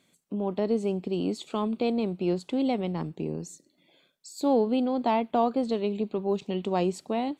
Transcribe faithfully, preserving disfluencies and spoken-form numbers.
motor is increased from ten amperes to eleven amperes. So we know that torque is directly proportional to I square.